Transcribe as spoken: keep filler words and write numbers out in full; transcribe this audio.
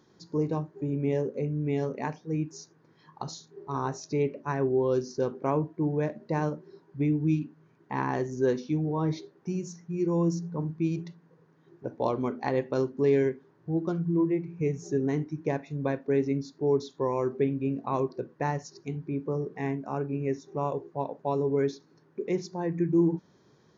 split of female and male athletes. A, s- a state I was uh, proud to we- tell Vivi as uh, she watched these heroes compete. The former N F L player who concluded his lengthy caption by praising sports for bringing out the best in people and urging his fo- fo- followers to aspire to do